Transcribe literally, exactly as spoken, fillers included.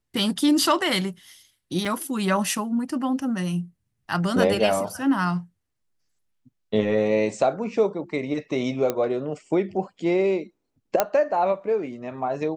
Tenho que ir no show dele. E eu fui, é um show muito bom também. A banda dele é Legal. excepcional. É, sabe um show que eu queria ter ido agora? Eu não fui porque até dava pra eu ir, né? Mas eu